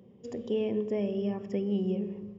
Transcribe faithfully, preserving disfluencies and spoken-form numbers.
again day after year.